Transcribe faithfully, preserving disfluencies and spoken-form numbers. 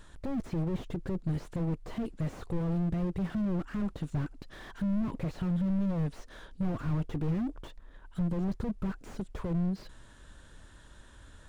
Dorothy wished to goodness they would take their squalling baby home out of that and not get on her nerves, nor our to be out, and the little brats of twins